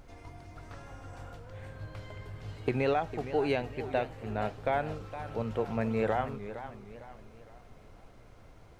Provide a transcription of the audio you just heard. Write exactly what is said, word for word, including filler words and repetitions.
Inilah pupuk yang kita gunakan untuk menyiram